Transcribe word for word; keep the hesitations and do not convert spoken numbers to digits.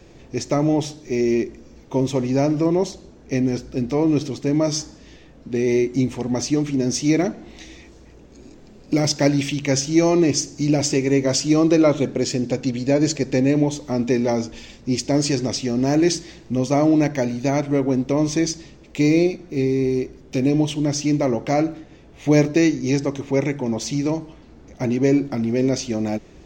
estamos eh, consolidándonos en, en todos nuestros temas de información financiera. Las calificaciones y la segregación de las representatividades que tenemos ante las instancias nacionales nos da una calidad luego entonces que eh, tenemos una hacienda local fuerte, y es lo que fue reconocido a nivel, a nivel nacional.